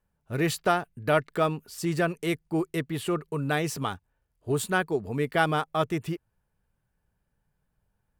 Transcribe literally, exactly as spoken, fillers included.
रिस्ता डट कम सिजन एकको एपिसोड उन्नाइसमा हुस्नाको भूमिकामा अतिथि